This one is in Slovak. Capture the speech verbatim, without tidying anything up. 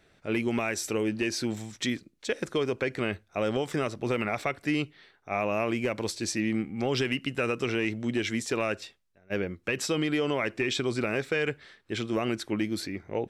Ligu majstrov, kde sú, či, všetko je to pekné, ale vo finále sa pozrieme na fakty a La Liga proste si môže vypýtať za to, že ich budeš vysielať, ja neviem, päťsto miliónov, aj tie ešte rozdiela nefér, kdežto tú anglickú ligu si, oh,